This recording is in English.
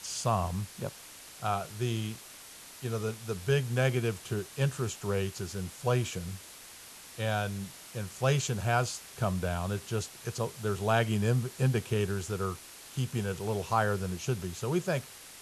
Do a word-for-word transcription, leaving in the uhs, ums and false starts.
some. Yep. Uh, the, you know, the, the big negative to interest rates is inflation, and inflation has come down. It's just, it's a, there's lagging in, indicators that are keeping it a little higher than it should be. So we think